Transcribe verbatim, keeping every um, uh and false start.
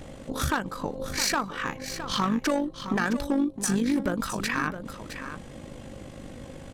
汉口、上海、杭州、南通及日本考察。